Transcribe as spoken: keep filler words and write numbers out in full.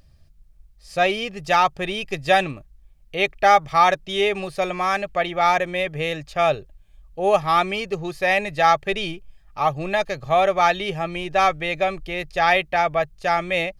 सइद जाफरीक जन्म, एकटा भारतीय मुसलमान परिवारमे भेल छल, ओ हामिद हुसैन जाफरी आ हुनक घरवाली हमीदा बेगम के चारिटा बच्चामे